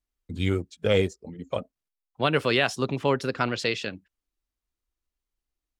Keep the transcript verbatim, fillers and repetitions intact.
with you today. It's going to be fun. Wonderful. Yes. Looking forward to the conversation.